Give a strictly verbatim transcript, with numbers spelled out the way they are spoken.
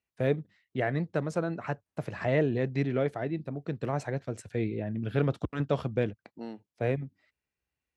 فاهم؟ يعني انت مثلا حتى في الحياه اللي هي الديلي لايف عادي، انت ممكن تلاحظ حاجات فلسفيه يعني من غير ما تكون انت واخد بالك. مم. فاهم؟